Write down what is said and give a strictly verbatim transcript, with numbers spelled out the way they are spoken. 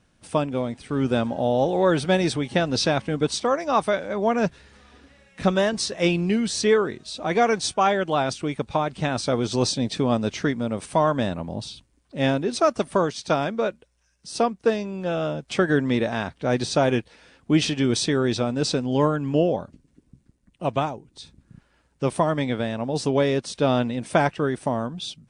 fun going through them all, or as many as we can this afternoon. But starting off, I, I want to commence a new series. I got inspired last week, a podcast I was listening to on the treatment of farm animals. And it's not the first time, but something uh, triggered me to act. I decided we should do a series on this and learn more about the farming of animals, the way it's done in factory farms,